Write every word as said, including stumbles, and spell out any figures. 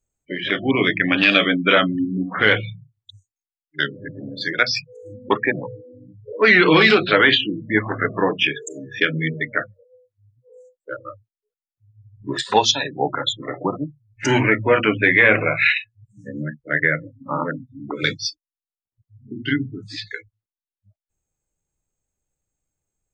Estoy seguro de que mañana vendrá mi mujer. Creo que me hace gracia. ¿Por qué no? Oír, oír otra vez sus viejos reproches, como decían muy de casa. ¿Tu esposa evoca su recuerdo? Sus recuerdos de guerra, de nuestra guerra, no de violencia. Un triunfo fiscal.